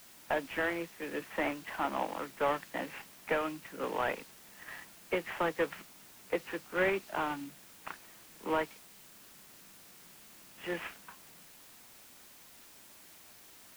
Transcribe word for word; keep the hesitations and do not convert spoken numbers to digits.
a journey through the same tunnel of darkness, going to the light. It's like a, it's a great, um, like, just